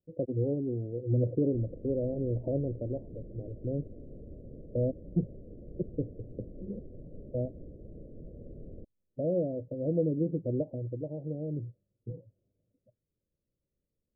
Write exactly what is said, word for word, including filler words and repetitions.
طب الهون والمناخير المكسورة يعني وحاولنا نصلحها بس معرفناش. ف ف اه فهم ما قدروش يصلحها، هنصلحها احنا يعني.